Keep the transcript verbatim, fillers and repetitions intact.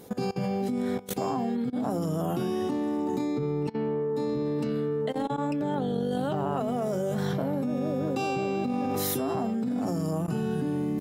from the heart. And I love from the heart.